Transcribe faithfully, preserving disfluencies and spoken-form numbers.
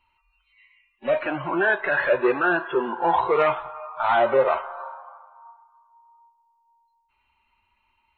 لكن هناك خادمات أخرى عابرة.